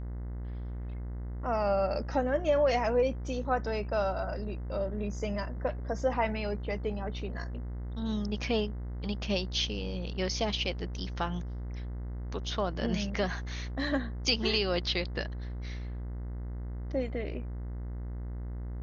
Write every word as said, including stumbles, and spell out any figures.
呃，可能年尾还会计划多一个旅呃旅行啊，可可是还没有决定要去哪里。嗯，你可以你可以去有下雪的地方，不错的那个 嗯，经历，我觉得。对对。